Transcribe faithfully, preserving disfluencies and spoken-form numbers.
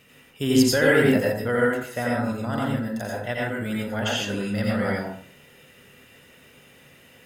He is buried at the Burke family monument at Evergreen Washley Memorial.